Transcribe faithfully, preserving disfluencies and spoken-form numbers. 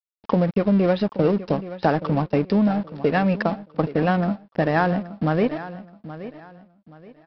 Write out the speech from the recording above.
Comerció con diversos productos, tales como aceitunas, cerámica, porcelana, cereales, madera.